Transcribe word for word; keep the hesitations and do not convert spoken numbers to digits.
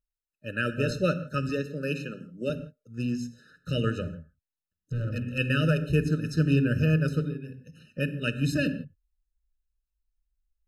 And now guess what? Comes the explanation of what these colors are. Yeah. And and now that kid's, it's going to be in their head. That's what, it, and like you said,